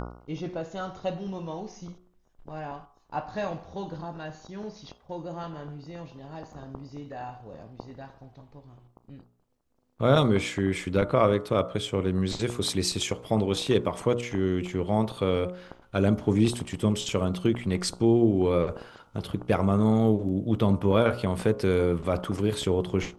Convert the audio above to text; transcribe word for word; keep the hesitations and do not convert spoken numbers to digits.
Et j'ai passé un très bon moment aussi. Voilà. Après, en programmation, si je programme un musée, en général, c'est un musée d'art, ouais, un musée d'art contemporain. Mm. Ouais, mais je suis, je suis d'accord avec toi. Après, sur les musées, il faut se laisser surprendre aussi. Et parfois, tu, tu rentres euh, à l'improviste ou tu tombes sur un truc, une expo ou euh, un truc permanent ou, ou temporaire qui, en fait, euh, va t'ouvrir sur autre chose.